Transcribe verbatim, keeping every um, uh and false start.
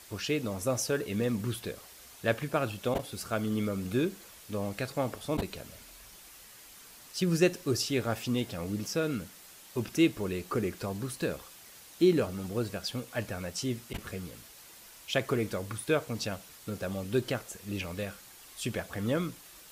cocher dans un seul et même booster. La plupart du temps, ce sera minimum deux, dans quatre-vingts pour cent des cas même. Si vous êtes aussi raffiné qu'un Wilson, optez pour les collector boosters et leurs nombreuses versions alternatives et premium. Chaque collector booster contient notamment deux cartes légendaires super premium,